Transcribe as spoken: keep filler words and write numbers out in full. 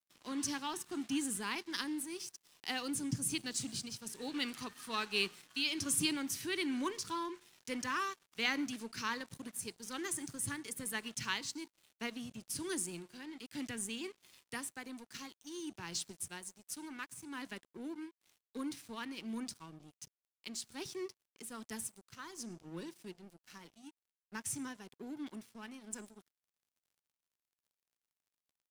und herauskommt diese Seitenansicht. Äh, uns interessiert natürlich nicht, was oben im Kopf vorgeht. Wir interessieren uns für den Mundraum, denn da werden die Vokale produziert. Besonders interessant ist der Sagittalschnitt, weil wir hier die Zunge sehen können. Und ihr könnt da sehen, dass bei dem Vokal I beispielsweise die Zunge maximal weit oben und vorne im Mundraum liegt. Entsprechend ist auch das Vokalsymbol für den Vokal I maximal weit oben und vorne in unserem